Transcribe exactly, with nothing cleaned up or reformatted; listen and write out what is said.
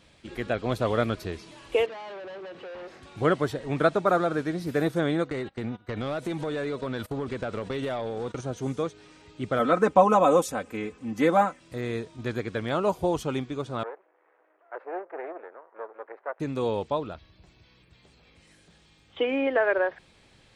¿Qué tal? ¿Cómo estás? Buenas noches. ¿Qué tal? Buenas noches. Bueno, pues un rato para hablar de tenis y tenis femenino, que, que, que no da tiempo, ya digo, con el fútbol que te atropella o otros asuntos. Y para hablar de Paula Badosa, que lleva, eh, desde que terminaron los Juegos Olímpicos en Abril, ha sido increíble, ¿no? Lo, lo que está haciendo Paula. Sí, la verdad es